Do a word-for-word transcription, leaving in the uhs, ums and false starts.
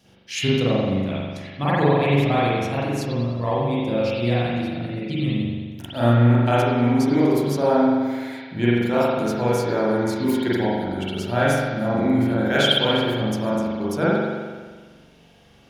Schüttraumieter. Marco, eine Frage, was hat jetzt so ein Raummetersteher eigentlich an Energien? Ähm, also man muss immer dazu sagen, wir betrachten das Holz ja, wenn es luftgetrocknet ist. Das heißt, wir haben ungefähr eine Restfeuchte von zwanzig Prozent.